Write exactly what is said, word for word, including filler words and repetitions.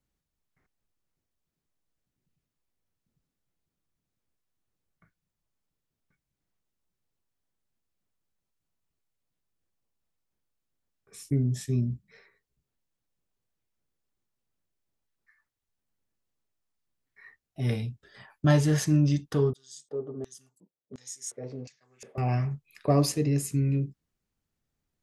Sim, sim. É. Mas assim, de todos, de todo mesmo, desses que a gente acabou de falar, qual seria assim